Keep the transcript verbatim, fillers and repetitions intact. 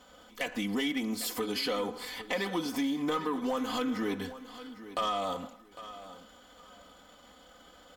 at the ratings for the show, and it was the number one hundred uh,